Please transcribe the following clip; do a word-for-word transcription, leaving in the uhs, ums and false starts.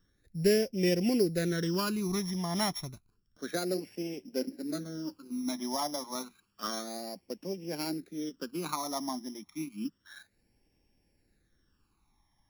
د میرمنو د نړیوالې ورځې معنا څه ده؟ خوشحاله اوسئ، د میرمنو نړیواله ورځ په ټول جهان کې په دې حواله لمانځل کېږي